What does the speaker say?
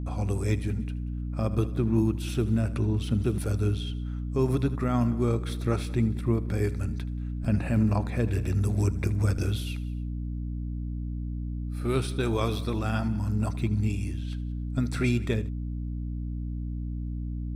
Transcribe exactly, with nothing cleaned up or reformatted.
The hollow agent are but the roots of nettles and of feathers over the groundworks thrusting through a pavement and hemlock-headed in the wood of weathers. First there was the lamb on knocking knees, and three dead